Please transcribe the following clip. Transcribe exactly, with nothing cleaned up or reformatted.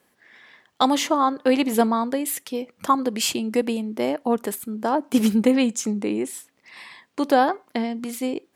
Ama şu an öyle bir zamandayız ki tam da bir şeyin göbeğinde, ortasında, dibinde ve içindeyiz. Bu da e, bizi